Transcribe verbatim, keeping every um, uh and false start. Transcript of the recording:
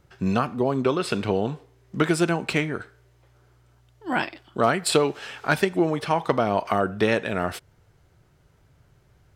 not going to listen to them because I don't care. Right. Right? So I think when we talk about our debt and our